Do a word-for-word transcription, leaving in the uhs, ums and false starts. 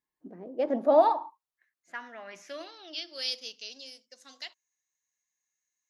Phải, ghé thành phố. Xong rồi xuống dưới quê thì kiểu như cái phong cách